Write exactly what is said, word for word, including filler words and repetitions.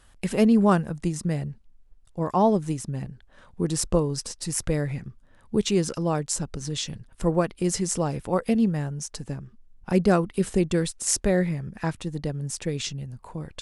If any one of these men, or all of these men, were disposed to spare him, which is a large supposition, for what is his life or any man's to them, I doubt if they durst spare him after the demonstration in the court.